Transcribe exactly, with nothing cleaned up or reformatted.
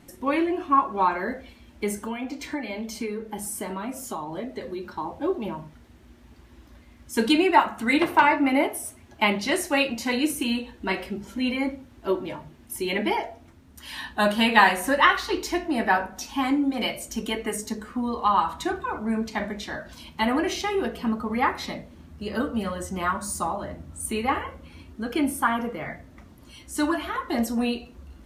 Boiling hot water is going to turn into a semi-solid that we call oatmeal. So give me about three to five minutes and just wait until you see my completed oatmeal. See you in a bit. Okay guys, so it actually took me about ten minutes to get this to cool off to about room temperature. And I want to show you a chemical reaction. The oatmeal is now solid. See that? Look inside of there. So what happens when we